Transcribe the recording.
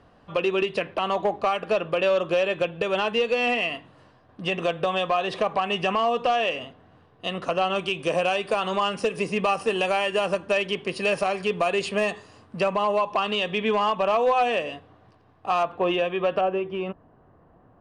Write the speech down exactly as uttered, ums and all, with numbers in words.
बड़ी बड़ी चट्टानों को काटकर बड़े और गहरे गड्ढे बना दिए गए हैं, जिन गड्ढों में बारिश का पानी जमा होता है। इन खदानों की गहराई का अनुमान सिर्फ इसी बात से लगाया जा सकता है कि पिछले साल की बारिश में जमा हुआ पानी अभी भी वहाँ भरा हुआ है। आपको यह भी बता दें कि